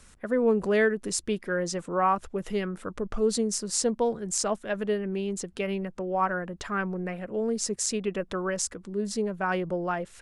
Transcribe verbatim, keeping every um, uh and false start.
Everyone glared at the speaker as if wroth with him for proposing so simple and self-evident a means of getting at the water at a time when they had only succeeded at the risk of losing a valuable life.